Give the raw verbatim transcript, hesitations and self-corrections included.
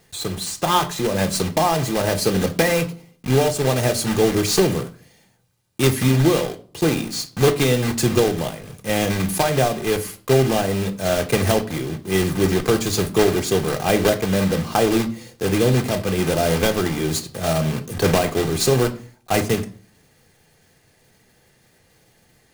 some stocks, you want to have some bonds, you want to have some in the bank, you also want to have some gold or silver. If you will, please look into Goldline and find out if Goldline uh, can help you in, with your purchase of gold or silver. I recommend them highly. They're the only company that I have ever used um, to buy gold or silver. I think